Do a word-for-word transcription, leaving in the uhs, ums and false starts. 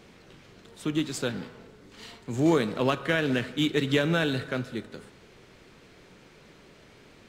Судите сами. Войн, локальных и региональных конфликтов.